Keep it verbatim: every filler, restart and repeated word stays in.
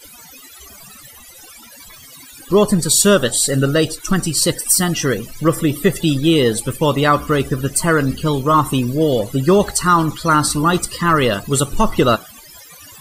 Brought into service in the late twenty-sixth century, roughly fifty years before the outbreak of the Terran-Kilrathi War, the Yorktown-class light carrier was a popular